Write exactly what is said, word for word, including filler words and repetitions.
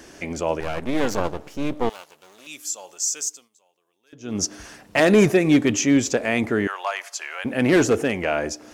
things, all the ideas, all the people, all the beliefs, all the systems, all the religions, anything you could choose to anchor your life to. And, and here's the thing, guys.